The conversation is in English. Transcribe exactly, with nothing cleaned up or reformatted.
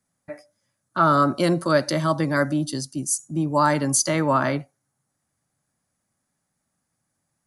um, input to helping our beaches be, be wide and stay wide.